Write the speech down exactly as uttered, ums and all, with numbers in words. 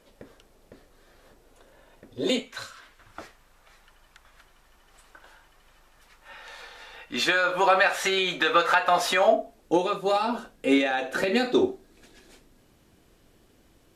litres. Je vous remercie de votre attention. Au revoir et à très bientôt.